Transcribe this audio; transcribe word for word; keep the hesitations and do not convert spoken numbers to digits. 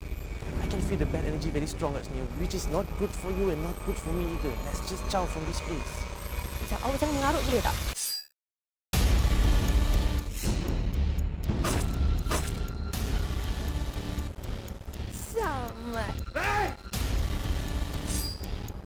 I can feel the bad energy very strong at sini, which is not good for you and not good for me either. Let's just ciao from this place. Awak jangan mengarut boleh tak? Selamat.